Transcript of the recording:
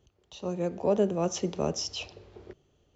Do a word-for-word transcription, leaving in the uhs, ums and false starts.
человек года двадцать двадцать